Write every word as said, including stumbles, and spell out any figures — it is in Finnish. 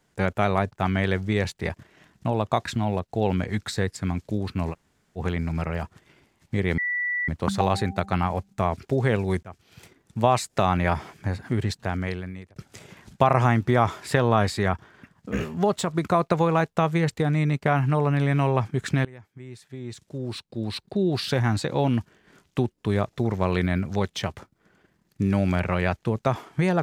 tai laittaa meille viestiä nolla kaksi nolla kolme yksi seitsemän kuusi nolla puhelinnumero ja Mirjam tuossa lasin takana ottaa puheluita vastaan ja yhdistää meille niitä parhaimpia sellaisia. WhatsAppin kautta voi laittaa viestiä niin ikään nolla neljä nolla yksi neljä viisi viisi kuusi kuusi kuusi. Sehän se on tuttu ja turvallinen WhatsApp-numero. Ja tuota, vielä